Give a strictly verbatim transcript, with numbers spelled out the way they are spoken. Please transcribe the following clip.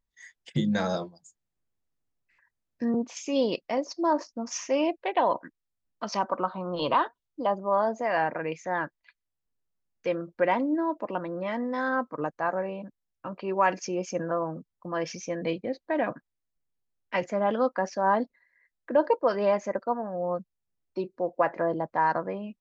y nada más. Mm, Sí, es más, no sé, pero, o sea, por lo general, las bodas se realizan temprano, por la mañana, por la tarde, aunque igual sigue siendo como decisión de ellos, pero al ser algo casual, creo que podría ser como tipo cuatro de la tarde.